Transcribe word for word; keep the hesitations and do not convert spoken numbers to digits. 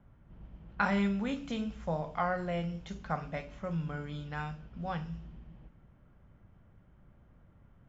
I am waiting for Arland to come back from Marina one.